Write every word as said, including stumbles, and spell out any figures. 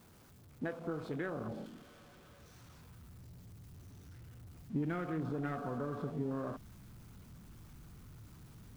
not perseverance. You notice now, for those of you who are